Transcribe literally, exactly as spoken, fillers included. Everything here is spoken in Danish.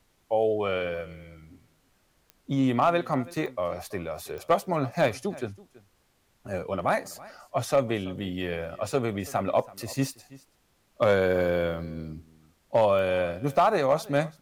Og øh, I er meget velkommen til at stille os spørgsmål her i studiet øh, undervejs, og så vil vi øh, og så vil vi samle op til sidst. Øh, og øh, nu starter jeg jo også med